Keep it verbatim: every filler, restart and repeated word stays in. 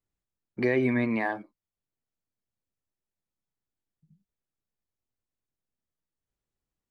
جاي مني يا عم.